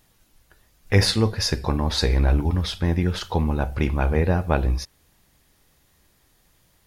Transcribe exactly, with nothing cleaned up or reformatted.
Es lo que se conoce en algunos medios como la Primavera Valenciana.